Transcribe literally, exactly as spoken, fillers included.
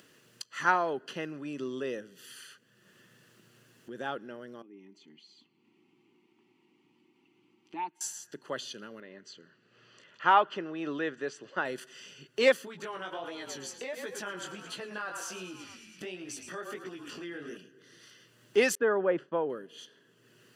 How can we live without knowing all the answers? That's the question I want to answer. How can we live this life if we don't have all the answers? If at times we cannot see things perfectly clearly? Is there a way forward?